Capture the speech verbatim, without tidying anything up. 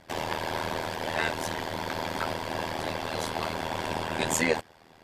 You can see it.